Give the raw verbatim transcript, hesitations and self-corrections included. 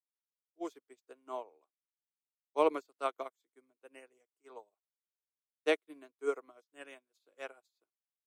kuusi pilkku nolla. kolmesataakaksikymmentäneljä kiloa. Tekninen tyrmäys neljännessä erässä.